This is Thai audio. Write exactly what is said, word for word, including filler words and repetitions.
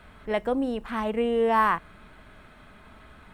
แล้วก็มีพายเรือ